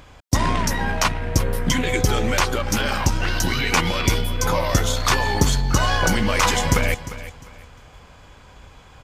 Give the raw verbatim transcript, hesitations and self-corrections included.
You niggas done messed up now. We getting money, cars, clothes, and we might just back.